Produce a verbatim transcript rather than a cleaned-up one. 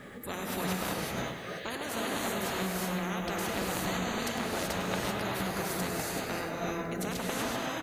war furchtbar. Einerseits ist es ja, dass er selber Mitarbeiter vergessen. Äh, et cetera.